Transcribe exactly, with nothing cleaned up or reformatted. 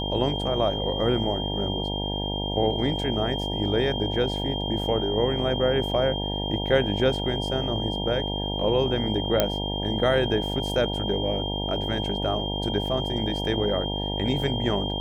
a long twilight or early morning rambles, or wintry nights, he lay at the just feet before the roaring library fire. He carried the just grandson on his back, or lulled them in the grass, and guided their footsteps through the wild adventures down to the fountain in the stable yard, and even beyond,